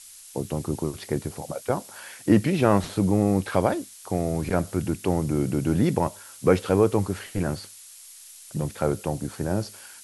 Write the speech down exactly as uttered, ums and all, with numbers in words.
en tant que coach qualité formateur. Et puis j'ai un second travail, quand j'ai un peu de temps de, de, de libre, bah, je travaille en tant que freelance. Donc je travaille en tant que freelance.